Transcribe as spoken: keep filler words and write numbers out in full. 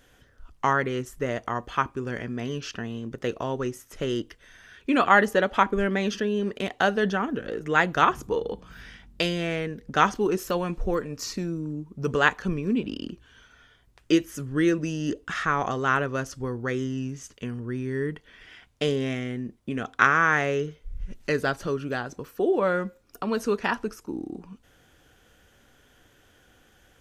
artists that are popular and mainstream, but they always take, you know, artists that are popular and mainstream in other genres, like gospel. And gospel is so important to the Black community. It's really how a lot of us were raised and reared. And, you know, I, as I've told you guys before, I went to a Catholic school.